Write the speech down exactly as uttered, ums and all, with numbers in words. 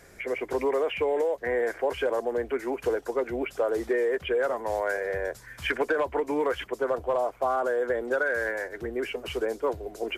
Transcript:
si è messo a produrre da solo e forse era il momento giusto, l'epoca giusta, le idee c'erano e si poteva produrre, si poteva ancora fare e vendere e quindi mi sono messo dentro, ho cominciato